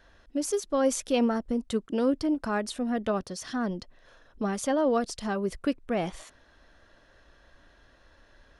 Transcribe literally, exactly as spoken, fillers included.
Missus Boyce came up and took note and cards from her daughter's hand. Marcella watched her with quick breath.